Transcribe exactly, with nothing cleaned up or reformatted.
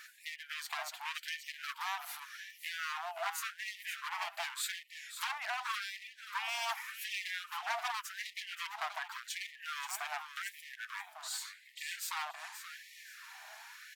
these guys communicate in the rough, you know, what's the name there? What do I do? So, I, I like raw theater, but one thing that's really good about that country is they have live theater rooms. Okay, so